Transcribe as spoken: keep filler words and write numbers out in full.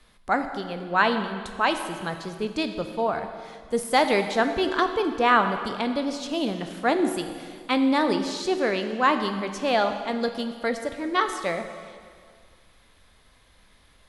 barking and whining twice as much as they did before, the setter jumping up and down at the end of his chain in a frenzy, and Nellie shivering, wagging her tail, and looking first at her master